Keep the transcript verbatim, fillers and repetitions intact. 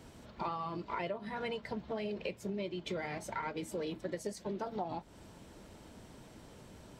Um, I don't have any complaint. It's a midi dress, obviously, but this is from the loft.